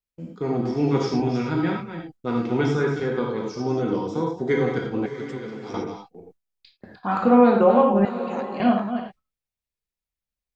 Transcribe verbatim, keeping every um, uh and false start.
그러면 누군가 주문을 하면 나는 도매 사이트에다가 주문을 넣어서 고객한테 보내 그쪽에서 받고. 아, 그러면 너가 보내는 게 아니야?